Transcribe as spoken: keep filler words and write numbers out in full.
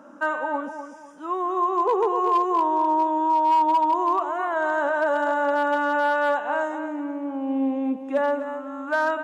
السوء أن كذب